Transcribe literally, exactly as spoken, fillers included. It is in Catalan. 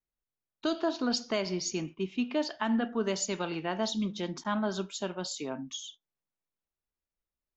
Totes les tesis científiques han de poder ser validades mitjançant les observacions.